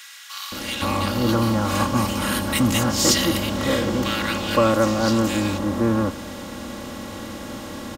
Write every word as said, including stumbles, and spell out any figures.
Oh, ilongnya. Parang ano din dito.